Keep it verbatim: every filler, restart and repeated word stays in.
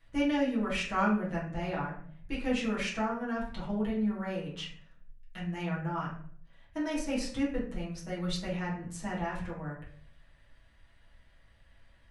They know you are stronger than they are because you are strong enough to hold in your rage, and they are not. And they say stupid things they wish they hadn't said afterward.